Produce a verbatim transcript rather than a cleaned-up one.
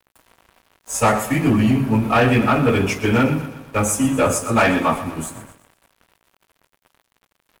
Sag Fridolin und all den anderen Spinnern, dass sie das alleine machen müssen.